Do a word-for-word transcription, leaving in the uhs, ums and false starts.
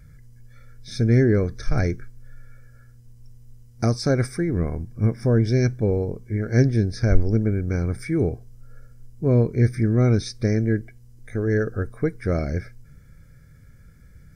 scenario type outside of free roam. Uh, for example, your engines have a limited amount of fuel. Well, if you run a standard, career, or quick drive,